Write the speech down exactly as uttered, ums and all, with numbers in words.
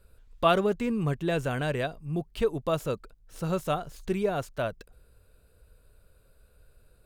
पार्वतीन म्हटल्या जाणाऱ्या मुख्य उपासक सहसा स्त्रिया असतात.